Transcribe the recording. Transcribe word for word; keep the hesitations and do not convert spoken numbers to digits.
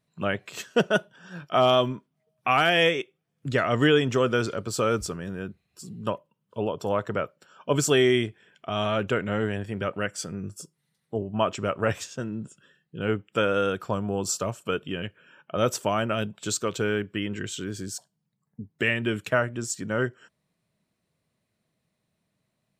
Like, um, I yeah, I really enjoyed those episodes. I mean, it's not a lot to like about. Obviously, I uh, don't know anything about Rex and or much about Rex and you know the Clone Wars stuff, but you know uh, that's fine. I just got to be introduced to this band of characters, you know.